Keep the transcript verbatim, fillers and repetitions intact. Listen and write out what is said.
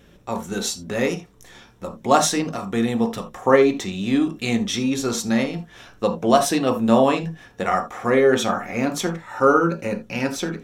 of this day, the blessing of being able to pray to you in Jesus' name, the blessing of knowing that our prayers are answered, heard and answered